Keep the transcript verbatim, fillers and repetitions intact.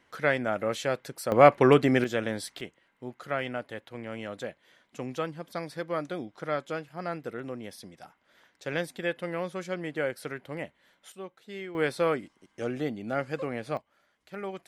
우크라이나 러시아 특사와 볼로디미르 젤렌스키 우크라이나 대통령이 어제 종전 협상 세부안 등 우크라전 현안들을 논의했습니다. 젤렌스키 대통령은 소셜미디어 X를 통해 수도 키이우에서 열린 이날 회동에서 켈로그